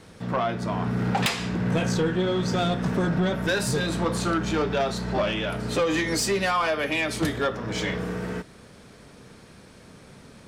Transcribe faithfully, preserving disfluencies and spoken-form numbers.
prides on. Is that Sergio's uh, preferred grip? This is what Sergio does play, yes. So as you can see now, I have a hands-free gripping machine.